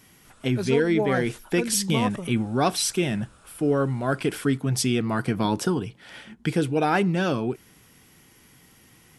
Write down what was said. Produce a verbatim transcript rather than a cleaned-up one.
A As very, a very thick skin, mother. a rough skin for market frequency and market volatility. Because what I know